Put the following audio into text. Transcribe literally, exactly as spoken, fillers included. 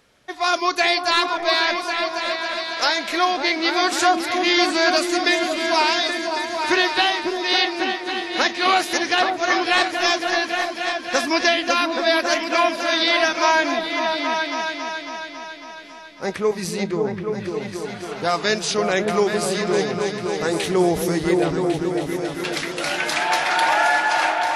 Frau Mutter, Dagobert, ein Klo gegen die Wirtschaftskrise, das die Menschen verheißt, für den Weltfrieden, ein Klo ist den Recht vor dem Recht, das Modell Dagobert, ein Klo für jedermann. Ein Klo wie Sido, ja wenn schon ein Klo wie Sido, ein Klo für jedermann.